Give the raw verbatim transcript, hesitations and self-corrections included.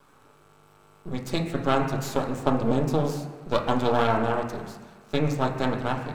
We take for granted certain fundamentals that underlie our narratives, things like demographics.